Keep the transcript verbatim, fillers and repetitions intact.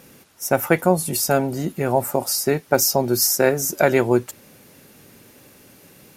Sa fréquence du samedi est renforcée, passant de seize allers-retours.